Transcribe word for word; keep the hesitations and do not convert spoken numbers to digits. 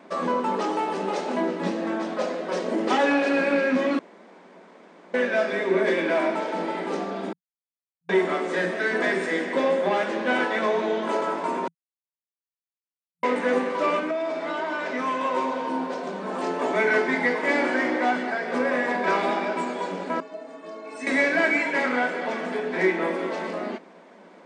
La vihuela, se estremece como antaño, de un solo año, me repique que arranca cañuelas, sigue la guitarra con su trino.